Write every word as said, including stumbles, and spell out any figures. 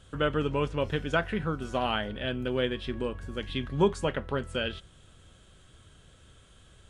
remember the most about Pip is actually her design and the way that she looks. It's like she looks like a princess.